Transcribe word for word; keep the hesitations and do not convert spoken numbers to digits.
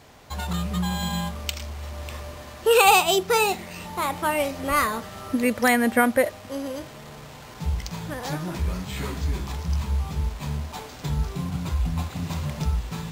He put that part in his mouth. Is he playing the trumpet? Mm-hmm. Uh-oh.